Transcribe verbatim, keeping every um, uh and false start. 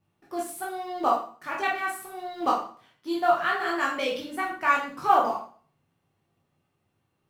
佫酸无？骹脊饼酸无？筋肉安安人袂轻松艰苦无？